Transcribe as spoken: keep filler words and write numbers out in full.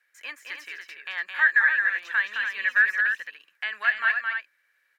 Institute and partnering with a Chinese university, and what might